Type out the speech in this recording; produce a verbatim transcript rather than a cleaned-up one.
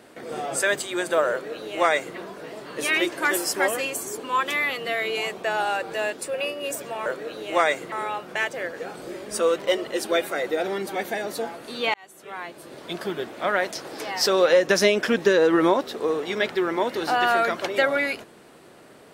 seventy U S dollar. Yeah. Why? Is yeah, it because it's smaller and there is the the tuning is more. Yeah, Why? Uh, better. So and it's Wi-Fi. The other one is Wi-Fi also. Yes, right. Included. All right. Yeah. So uh, does it include the remote? Or you make the remote, or is it a different uh, company? The re